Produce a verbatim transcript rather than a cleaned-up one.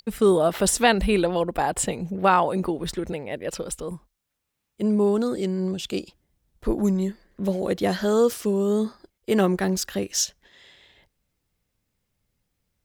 fødder forsvandt helt, og hvor du bare tænkte, wow, en god beslutning, at jeg tog afsted? En måned inden måske på uni, hvor at jeg havde fået en omgangskreds.